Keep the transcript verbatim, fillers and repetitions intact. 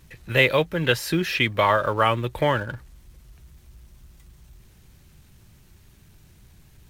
They opened a sushi bar around the corner.